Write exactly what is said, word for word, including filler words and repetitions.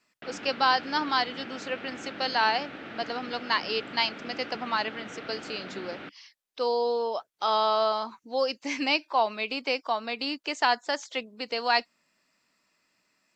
उसके बाद ना हमारे जो दूसरे प्रिंसिपल आए, मतलब हम लोग ना एट नाइन्थ में थे तब हमारे प्रिंसिपल चेंज हुए। तो आ, वो इतने कॉमेडी थे, कॉमेडी के साथ साथ स्ट्रिक्ट भी थे वो।